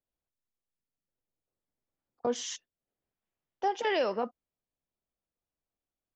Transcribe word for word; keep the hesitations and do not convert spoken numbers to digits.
哦是，但这里有个